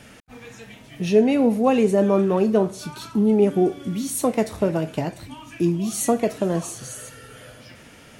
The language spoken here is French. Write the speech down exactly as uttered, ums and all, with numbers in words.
Je mets aux voix les amendements identiques numéros huit cent quatre-vingt-quatre et huit cent quatre-vingt-six.